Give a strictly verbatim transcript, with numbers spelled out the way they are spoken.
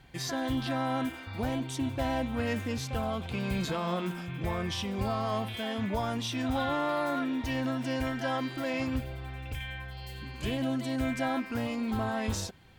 Son John went to bed with his stockings on, one shoe off and one shoe on. Diddle diddle dumpling, diddle diddle dumpling, my son.